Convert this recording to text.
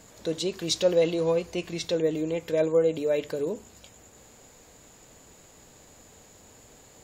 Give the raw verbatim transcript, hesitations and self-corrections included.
તો જે crystal value હોય તે ક્રિસ્ટલ વેલ્યુને ટ્વેલ્વ વડે ડિવાઈડ કરવું.